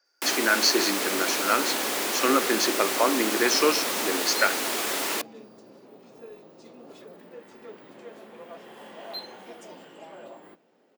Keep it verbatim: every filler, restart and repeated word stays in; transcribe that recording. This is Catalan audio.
Les finances internacionals són la principal font d'ingressos de l'Estat.